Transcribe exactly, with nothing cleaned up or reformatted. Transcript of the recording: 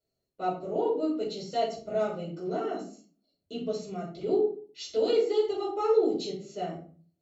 Попробую почесать правый глаз и посмотрю, что из этого получится.